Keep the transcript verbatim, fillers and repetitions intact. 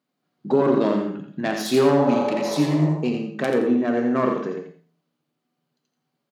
Gordon nació y creció en Carolina del Norte.